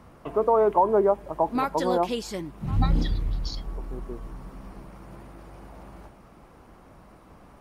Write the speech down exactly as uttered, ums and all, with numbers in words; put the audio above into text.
Có tôi có người chưa? À, có, Mark có người location. Mark the location. Okay, okay.